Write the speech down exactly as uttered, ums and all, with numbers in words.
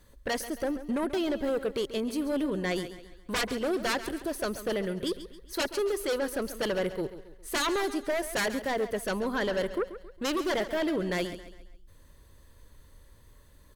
ప్రస్తుతం నూట ఎనభై ఒకటి ఎన్జీఓలు ఉన్నాయి. వాటిలో దాతృత్వ సంస్థల నుండి స్వచ్ఛంద సేవా సంస్థల వరకు, సామాజిక సాధికారత సమూహాల వరకు వివిధ రకాలు ఉన్నాయి.